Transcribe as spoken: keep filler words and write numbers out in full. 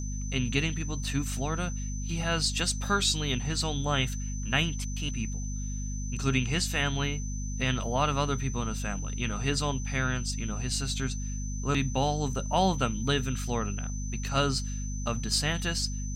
In getting people to Florida, he has just personally in his own life nineteen people, including his family and a lot of other people in his family. You know, his own parents, you know, his sisters, all of, the, all of them live in Florida now because of DeSantis